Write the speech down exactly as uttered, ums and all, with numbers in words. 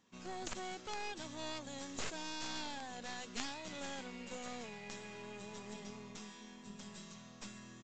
'Cause they burn a hole inside, I gotta let them go.